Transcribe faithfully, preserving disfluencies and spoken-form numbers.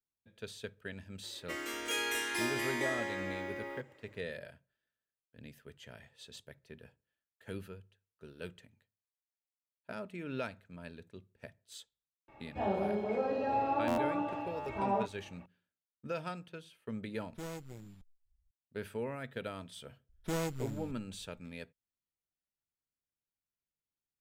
to Cyprian himself, who was regarding me with a cryptic air, beneath which I suspected a covert gloating. "How do you like my little pets?" he inquired. "I'm going to call the composition The Hunters from Beyond." Before I could answer, a woman suddenly appeared.